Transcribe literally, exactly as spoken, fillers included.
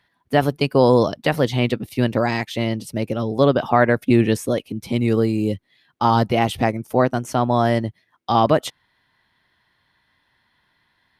Definitely think we'll definitely change up a few interactions, just make it a little bit harder for you just like continually uh, dash back and forth on someone. Uh, but